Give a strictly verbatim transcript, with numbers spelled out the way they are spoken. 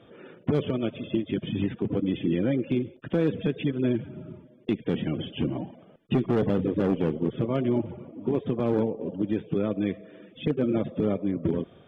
Proszę o naciśnięcie przycisku podniesienie ręki. Kto jest przeciwny i kto się wstrzymał. Dziękuję bardzo za udział w głosowaniu. Głosowało dwudziestu radnych, siedemnastu radnych było